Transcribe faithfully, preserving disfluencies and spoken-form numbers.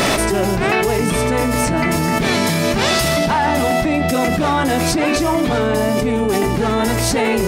Wasting time. I don't think I'm gonna change your mind. You ain't gonna change